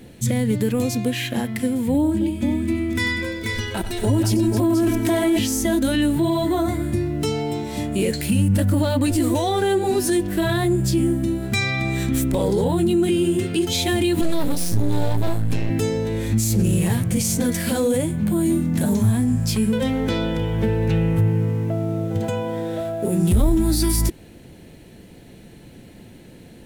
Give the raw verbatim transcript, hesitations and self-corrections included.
Ця відрос би шаки волі, а потім повертаєшся до Львова, який так вабить горе музикантів, в полоні мрій і чарівного слова, сміятись над халепою талантів. У ньому зустрічаєш